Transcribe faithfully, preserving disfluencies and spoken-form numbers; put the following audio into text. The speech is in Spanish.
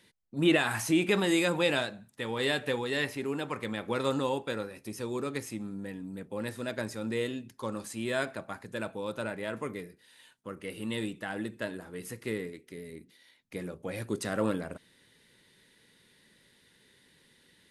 Mira, así que me digas, bueno, te voy a, te voy a decir una porque me acuerdo no, pero estoy seguro que si me, me pones una canción de él conocida, capaz que te la puedo tararear porque, porque es inevitable tan- las veces que, que, que lo puedes escuchar o en la